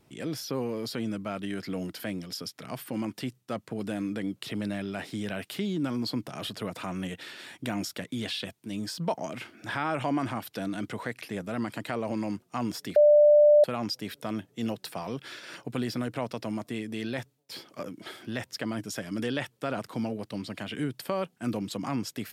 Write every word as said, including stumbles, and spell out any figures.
Dels så, så innebär det ju ett långt fängelsestraff. Om man tittar på den, den kriminella hierarkin eller något sånt där, så tror jag att han är ganska ersättningsbar. Här har man haft en, en projektledare, man kan kalla honom anstiftare för anstiftan i något fall. Och polisen har ju pratat om att det, det är lätt, lätt ska man inte säga, men det är lättare att komma åt de som kanske utför än de som anstiftar.